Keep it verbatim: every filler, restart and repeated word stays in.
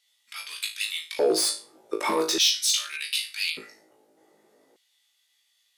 public opinion polls, the politicians started a campaign.